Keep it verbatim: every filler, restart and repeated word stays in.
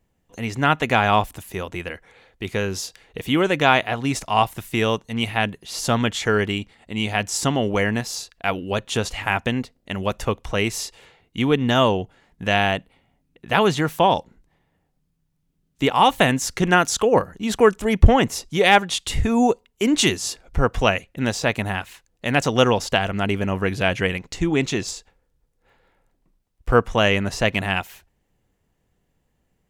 And he's not the guy off the field either, because if you were the guy at least off the field and you had some maturity and you had some awareness at what just happened and what took place, you would know that that was your fault. The offense could not score. You scored three points. You averaged two inches per play in the second half. And that's a literal stat. I'm not even over-exaggerating. Two inches per play in the second half.